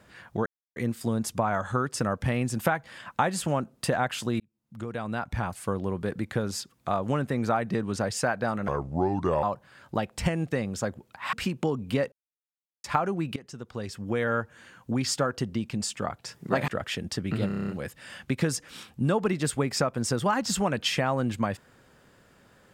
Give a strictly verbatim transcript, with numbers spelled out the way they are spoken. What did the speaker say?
We're influenced by our hurts and our pains. In fact, I just want to actually go down that path for a little bit, because uh, one of the things I did was I sat down and I wrote out like ten things, like how people get, how do we get to the place where we start to deconstruct, like deconstruction to begin mm-hmm. with? Because nobody just wakes up and says, well, I just want to challenge my